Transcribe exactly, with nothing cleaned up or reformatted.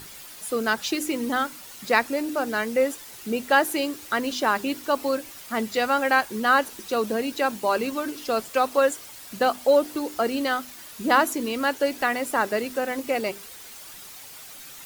Sonakshi Sinha, Jacqueline Fernandes, Mika Singh आनी शाहिद कपूर हांचे वांगडा नाज चौधरीच्या Bollywood showstoppers the O two Aryna ह्या सिनेमांतय ताणें सादरीकरण केलें.